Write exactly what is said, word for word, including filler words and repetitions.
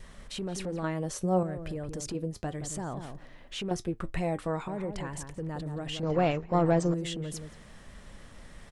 She must rely on a slower appeal to Stephen's better self. She must be prepared for a harder task than that of rushing away while resolution was